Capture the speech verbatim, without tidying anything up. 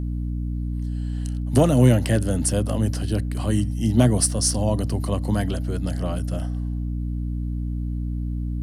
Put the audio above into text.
Van-e olyan kedvenced, amit hogyha, ha így, így megosztasz a hallgatókkal, akkor meglepődnek rajta?